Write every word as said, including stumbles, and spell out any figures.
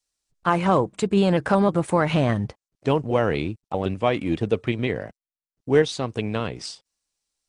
I hope to be in a coma beforehand. Don't worry, I'll invite you to the premiere. Wear something nice.